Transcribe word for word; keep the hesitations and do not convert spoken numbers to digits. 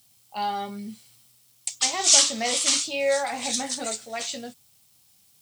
Um, I have a bunch of medicines here. I have my little collection of